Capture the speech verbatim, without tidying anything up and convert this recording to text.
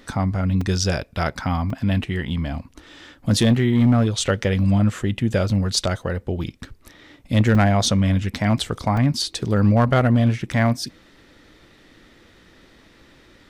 compounding gazette dot com and enter your email. Once you enter your email, you'll start getting one free two thousand word stock write-up a week. Andrew and I also manage accounts for clients. To learn more about our managed accounts,